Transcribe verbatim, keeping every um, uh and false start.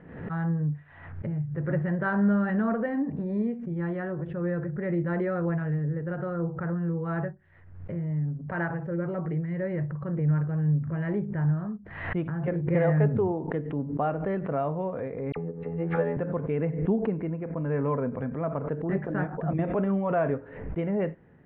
van este, presentando en orden, y si hay algo que yo veo que es prioritario, bueno, le, le trato de buscar un lugar eh, para resolverlo primero y después continuar con, con la lista, ¿no? Sí, Así que, creo que tu, que tu parte del trabajo es, es diferente porque eres tú quien tiene que poner el orden. Por ejemplo, en la parte pública, a mí me ponen un horario, tienes de